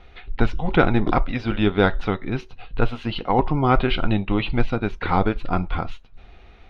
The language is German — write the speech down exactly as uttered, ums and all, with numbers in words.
Das Gute an dem Abisolierwerkzeug ist, dass es sich automatisch an den Durchmesser des Kabels anpasst.